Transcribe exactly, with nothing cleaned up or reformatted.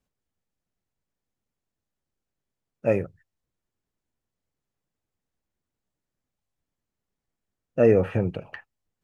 ايوه، ايوه، فهمتك.